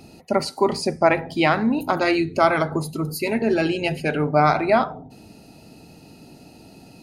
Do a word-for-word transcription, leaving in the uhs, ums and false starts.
Trascorse parecchi anni ad aiutare la costruzione della linea ferroviaria